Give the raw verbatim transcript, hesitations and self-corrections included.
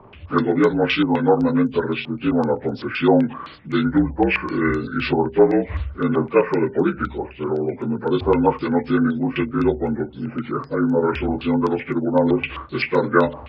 El gobierno ha sido enormemente restrictivo en la concesión de indultos eh, y sobre todo en el caso de políticos, pero lo que me parece además que no tiene ningún sentido cuando hay una resolución de los tribunales estar ya